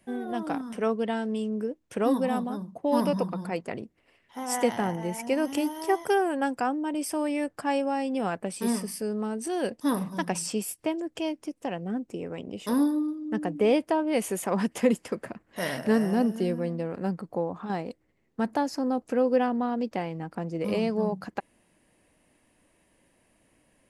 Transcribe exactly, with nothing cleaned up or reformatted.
なんかプログラミング、プロうん、うん、うグラマー、ん、うん、コードとかうん。うん書いたりへしてたんですけど、結え。局なんかあんまりそういう界隈には私うん、進まず、うん、なんかうん。システム系って言ったらなんて言えばいいんでしうょう。なんかん。データベース触ったりとか、へなん、なんて言えばいいんだろう。え。なんかこう、はい。またそのプログラマーみたいな感じで英うん、うん。語を語